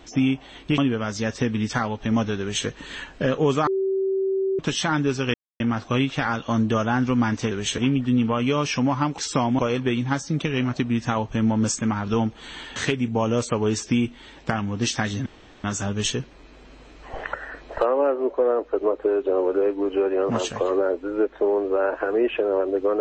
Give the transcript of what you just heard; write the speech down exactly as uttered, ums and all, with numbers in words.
یکی به وضعیت بلیط هواپیما داده بشه. اوضاع تا چند اندازه قیمت‌هایی که الان دارن رو منطقی بشه. این میدونی با یا شما هم سامان قائل به این هستین که قیمت بلیط هواپیما مثل مردم خیلی بالاست و بایستی در موردش تجدید نظر بشه؟ سلام عرض می‌کنم خدمت جناب آقای گوجاریان، همکاران عزیزتون و همه شنوندگان